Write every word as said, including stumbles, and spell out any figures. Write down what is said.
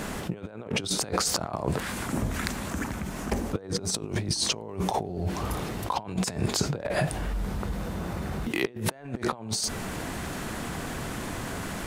You know, they're not just textile. There's a sort of historical content there. It then becomes